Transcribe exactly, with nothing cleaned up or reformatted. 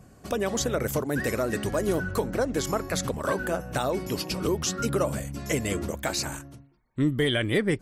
Apañamos en la reforma integral de tu baño con grandes marcas como Roca, Tau, Duscholux y Grohe. En Eurocasa. Belanieve